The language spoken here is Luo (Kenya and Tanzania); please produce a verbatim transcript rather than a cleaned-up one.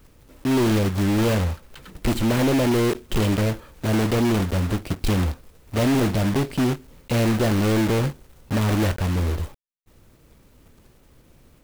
miyo ji nyiero. Tich mane mane kendo mane Daniel Dambuki timo? Daniel Dambuki en jang'ondo mar Nyakamondo.